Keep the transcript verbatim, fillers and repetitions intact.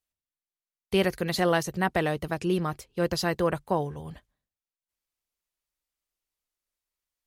Tiedätkö ne sellaiset näpelöitävät limat, joita sai tuoda kouluun?